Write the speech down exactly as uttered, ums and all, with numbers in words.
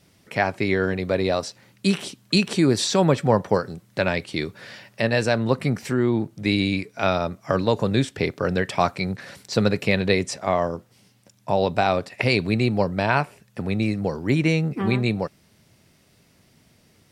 Kathy or anybody else, E Q, E Q is so much more important than I Q. And as I'm looking through the um, our local newspaper, and they're talking, some of the candidates are all about, hey, we need more math, and we need more reading, mm-hmm. and we need more